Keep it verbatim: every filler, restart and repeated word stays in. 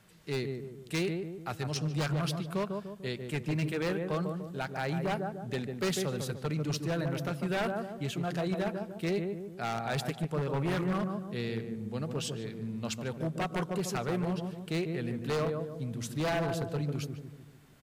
Eh, que hacemos un diagnóstico eh, que tiene que ver con la caída del peso del sector industrial en nuestra ciudad, y es una caída que a, a este equipo de gobierno eh, bueno, pues, eh, nos preocupa, porque sabemos que el empleo industrial, el sector industrial